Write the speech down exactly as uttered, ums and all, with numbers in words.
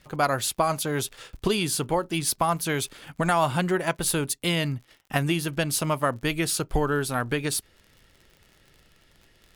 about our sponsors. Please support these sponsors. We're now one hundred episodes in, and these have been some of our biggest supporters and our biggest